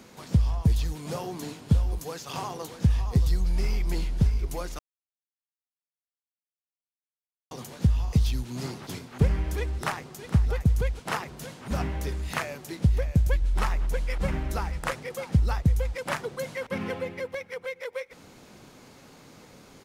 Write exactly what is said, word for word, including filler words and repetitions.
If you know me, the voice of Harlem. If you need me, the voice of Harlem. If you need me, like, like, like, nothing heavy, like, like, like, like, like, like,